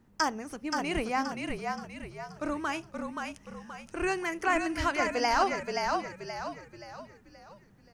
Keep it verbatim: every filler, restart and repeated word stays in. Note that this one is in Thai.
อ่านหนังสือพิมพ์วันนี้หรือยังวันนี้หรือยังวันนี้หรือยังรู้ไหมรู้ไหมรู้ไหมเรื่องนั้นกลายเป็นข่าวใหญ่ไปแล้วใหญ่ไปแล้วใหญ่ไปแล้ว